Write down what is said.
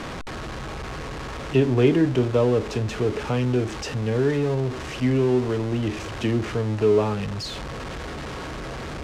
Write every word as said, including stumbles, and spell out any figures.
It later developed into a kind of tenurial feudal relief due from the lines.